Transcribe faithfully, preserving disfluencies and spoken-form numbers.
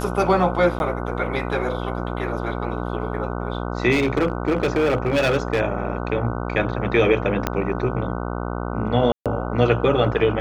Esto está bueno, pues, para que te permite ver lo que tú quieras ver cuando tú lo quieras ver. Sí, creo, creo que ha sido la primera vez que, que, que han transmitido abiertamente por YouTube, ¿no? No, no recuerdo anteriormente